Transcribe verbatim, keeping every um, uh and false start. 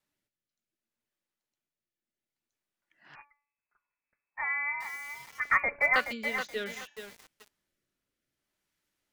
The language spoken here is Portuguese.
Atingir os teus